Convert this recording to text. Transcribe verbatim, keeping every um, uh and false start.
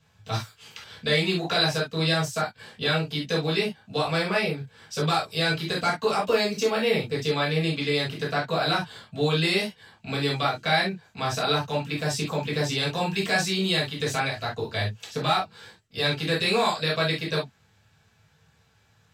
Dan ini bukanlah satu yang yang kita boleh buat main-main. Sebab yang kita takut apa yang kecil manis ni? Kecil manis ni bila yang kita takut adalah boleh menyebabkan masalah komplikasi-komplikasi. Yang komplikasi ini yang kita sangat takutkan. Sebab yang kita tengok daripada kita